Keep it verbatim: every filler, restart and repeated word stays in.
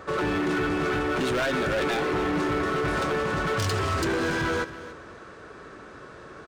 He's riding it right now.